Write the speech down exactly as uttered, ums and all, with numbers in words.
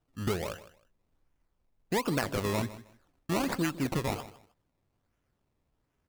door. Welcome back, everyone. Last week we took off